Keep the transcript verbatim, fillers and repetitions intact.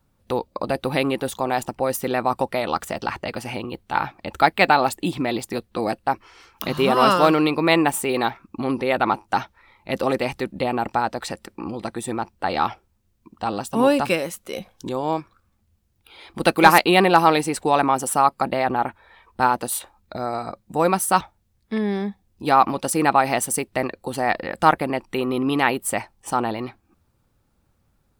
otettu hengityskoneesta pois silleen vaan kokeillakseen, että lähteekö se hengittää. Että kaikkea tällaista ihmeellistä juttua, että et Ian olisi voinut niin kuin mennä siinä mun tietämättä, että oli tehty D N R-päätökset multa kysymättä ja tällaista. Oikeesti? Mutta, joo. Mutta kyllähän Jos... Ianillähän oli siis kuolemaansa saakka D N R-päätös ö, voimassa. Mm. Ja, mutta siinä vaiheessa sitten, kun se tarkennettiin, niin minä itse sanelin